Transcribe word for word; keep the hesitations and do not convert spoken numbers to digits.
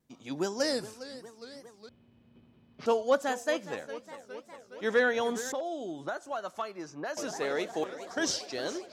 you will live. So what's at stake there? Your very own souls. That's why the fight is necessary for a Christian.